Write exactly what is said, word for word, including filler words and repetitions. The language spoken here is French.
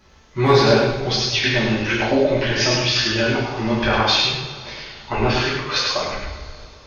Mosal constituait l'un des plus gros complexes industriels en opération en Afrique australe.